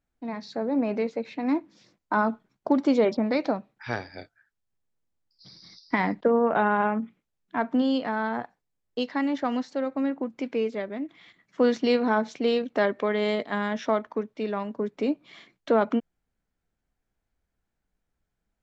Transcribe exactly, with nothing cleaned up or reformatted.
এখানে আসতে হবে মেয়েদের সেকশনে। আহ কুর্তি চাইছেন তাই তো? হ্যাঁ, হ্যাঁ। হ্যাঁ, তো আহ আপনি আহ এখানে সমস্ত রকমের কুর্তি পেয়ে যাবেন। ফুল স্লিভ, হাফ স্লিভ, তারপরে আহ শর্ট কুর্তি, লং কুর্তি। তো আপনি